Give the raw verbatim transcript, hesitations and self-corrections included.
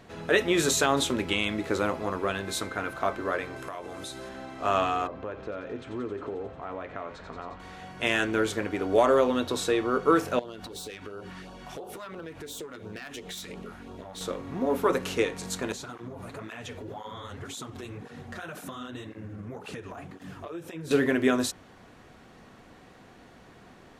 I didn't use the sounds from the game because I don't want to run into some kind of copywriting problems, uh, but uh, it's really cool. I like how it's come out. And there's going to be the Water Elemental Saber, Earth Elemental Saber. Hopefully I'm going to make this sort of magic saber also. More for the kids. It's going to sound more like a magic wand or something kind of fun and more kid-like. Other things that are going to be on this